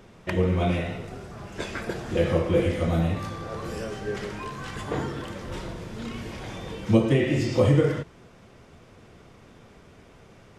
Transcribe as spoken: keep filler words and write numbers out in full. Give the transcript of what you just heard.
মানে লেখক লেখিকা মানে মতে কিছু কহিবা